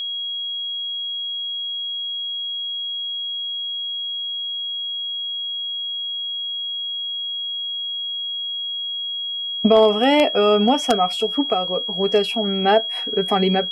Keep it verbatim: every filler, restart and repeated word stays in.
Bah, en vrai, heu, moi ça marche surtout par, heu, rotation de map, enfin les maps